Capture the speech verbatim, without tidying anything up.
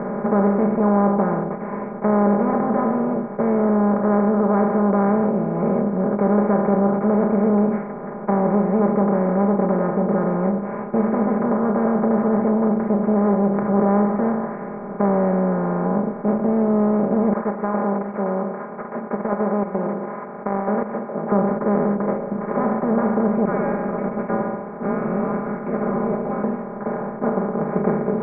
Agora vocês têm um altar. Em Abu Dhabi, às vezes vai também, quer no céu, quer no mas eu tive de viver temporariamente, a trabalhar temporariamente, e as coisas que me rodaram também foram sempre muito positivas e de segurança e de educação, como estou a dizer. Pronto, estás a ter mais conhecido.